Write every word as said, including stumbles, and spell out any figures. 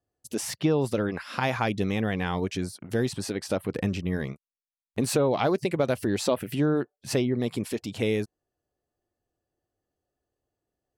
the skills that are in high, high demand right now, which is very specific stuff with engineering. And so I would think about that for yourself. If you're, say you're making fifty K